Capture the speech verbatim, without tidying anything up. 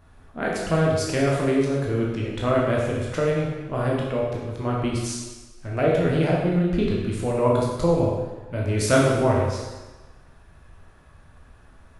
I explained as carefully as I could the entire method of training I had adopted with my beasts, and later he had me repeated before Norgus Tomo and the assembled warriors.